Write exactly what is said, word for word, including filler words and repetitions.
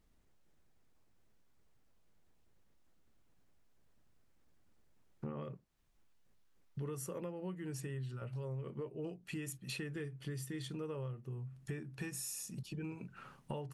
Ha, burası ana baba günü seyirciler falan. Ve o P S şeyde PlayStation'da da vardı o. Pe- PES iki bin altı